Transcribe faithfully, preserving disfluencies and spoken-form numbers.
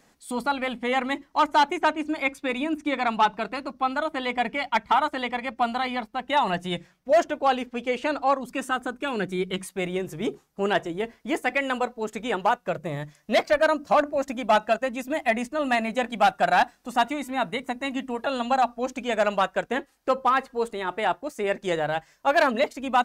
Social welfare में। और साथ ही साथ इसमें एक्सपीरियंस की अगर हम बात करते हैं तो पंद्रह से लेकर के अठारह से लेकर के पंद्रह ईयर्स तक क्या होना चाहिए, पोस्ट क्वालिफिकेशन, और उसके साथ साथ क्या होना चाहिए, एक्सपीरियंस भी होना चाहिए। ये सेकंड नंबर पोस्ट की हम बात करते हैं। नेक्स्ट अगर हम थर्ड पोस्ट की बात करते हैं जिसमें एडिशनल मैनेजर की बात कर रहा है, तो साथियों इसमें आप देख सकते हैं कि टोटल नंबर ऑफ पोस्ट की अगर हम बात करते हैं तो पांच पोस्ट यहाँ पे आपको शेयर किया जा रहा है। अगर हम नेक्स्ट की बात